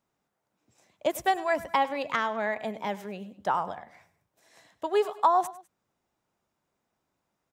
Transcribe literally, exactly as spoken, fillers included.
It's been worth every hour and every dollar. But we've also